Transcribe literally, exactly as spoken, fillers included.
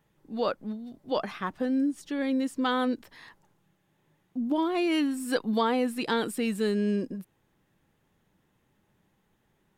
what what happens during this month. Why is why is the art season